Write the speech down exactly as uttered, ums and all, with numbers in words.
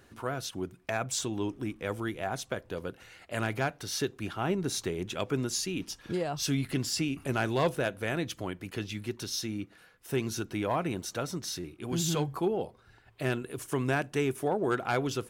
impressed with absolutely every aspect of it. And I got to sit behind the stage, up in the seats. Yeah. So you can see, and I love that vantage point because you get to see things that the audience doesn't see. It was mm-hmm. so cool. And from that day forward, I was a